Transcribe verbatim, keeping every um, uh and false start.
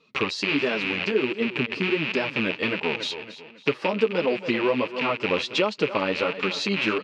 Proceed as we do in computing definite integrals. The fundamental theorem of calculus justifies our procedure